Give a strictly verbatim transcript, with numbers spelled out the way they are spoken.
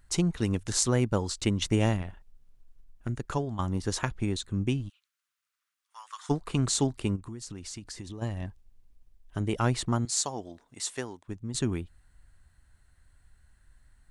tinkling of the sleigh bells tinge the air, and the coalman is as happy as can be, while the hulking, sulking grizzly seeks his lair, and the iceman's soul is filled with misery.